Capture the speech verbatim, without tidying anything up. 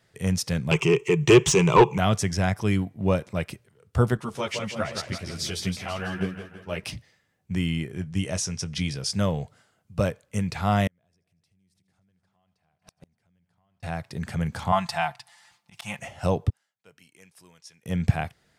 instant. Like it, it dips in. Oh, now it's exactly what, like perfect reflection of Christ, because it's just encountered like the the essence of Jesus. No, but in time, as it continues to come in contact and come in contact and come in contact, it can't help but be influenced and impact